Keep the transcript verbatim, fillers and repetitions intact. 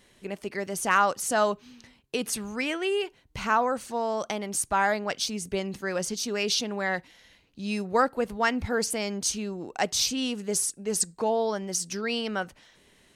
I'm going to figure this out. So it's really powerful and inspiring what she's been through, a situation where you work with one person to achieve this this goal and this dream of